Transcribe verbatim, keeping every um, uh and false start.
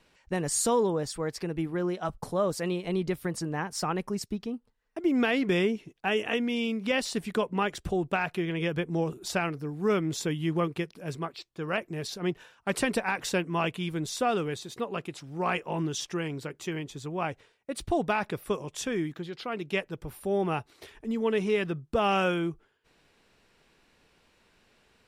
than a soloist where it's going to be really up close. Any any difference in that, sonically speaking? I mean, maybe. I, I mean, yes, if you've got mics pulled back, you're going to get a bit more sound of the room, so you won't get as much directness. I mean, I tend to accent mic even soloists. It's not like it's right on the strings, like two inches away. It's pulled back a foot or two because you're trying to get the performer, and you want to hear the bow